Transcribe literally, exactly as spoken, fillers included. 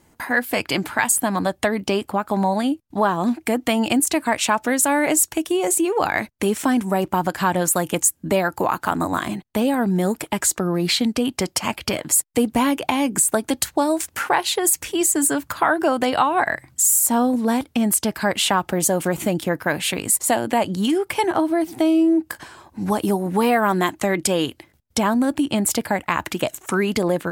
perfect impress them on the third date guacamole? Well, good thing Instacart shoppers are as picky as you are. They find ripe avocados like it's their guac on the line. They are milk expiration date detectives. They bag eggs like the twelve precious pieces of cargo they are. So let Instacart shoppers overthink your groceries so that you can overthink what you'll wear on that third date. Download the Instacart app to get free delivery